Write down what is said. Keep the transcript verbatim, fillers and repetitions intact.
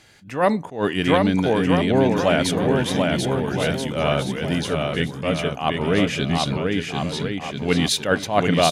Drum corps idiom in the, in the world-class course, class course, uh, these are big budget operations. operations. When you start talking about